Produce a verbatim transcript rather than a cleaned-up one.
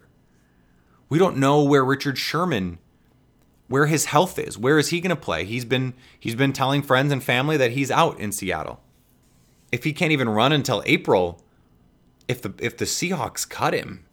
We don't know where Richard Sherman, where his health is. Where is he going to play? He's been he's been telling friends and family that he's out in Seattle. If he can't even run until April, if the if the Seahawks cut him,